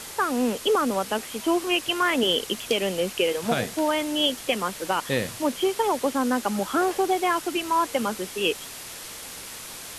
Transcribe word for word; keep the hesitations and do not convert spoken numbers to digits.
今の私、調布駅前に来てるんですけれども、はい、公園に来てますが、ええ、もう小さいお子さんなんかもう半袖で遊び回ってますし、